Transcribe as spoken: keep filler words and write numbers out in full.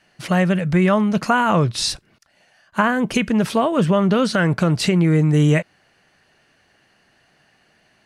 Flavoured Beyond the Clouds. And keeping the flow as one does and continuing the